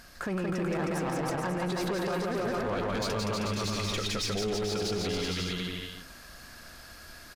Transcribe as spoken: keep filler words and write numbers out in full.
clinging to the outside, and then just float away.